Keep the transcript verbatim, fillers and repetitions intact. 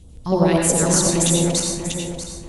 All right, Sound Strangers.